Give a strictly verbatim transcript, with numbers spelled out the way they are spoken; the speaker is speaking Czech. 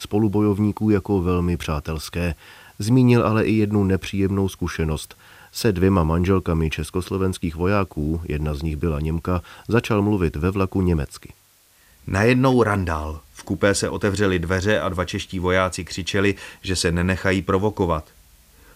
spolubojovníků jako velmi přátelské. Zmínil ale i jednu nepříjemnou zkušenost. Se dvěma manželkami československých vojáků, jedna z nich byla Němka, začal mluvit ve vlaku německy. Najednou randál. V kupé se otevřely dveře a dva čeští vojáci křičeli, že se nenechají provokovat.